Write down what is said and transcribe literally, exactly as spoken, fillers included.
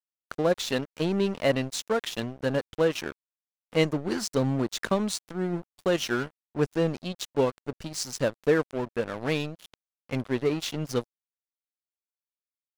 collection aiming at instruction than at pleasure, and the wisdom which comes through pleasure within each book. The pieces have therefore been arranged in gradations of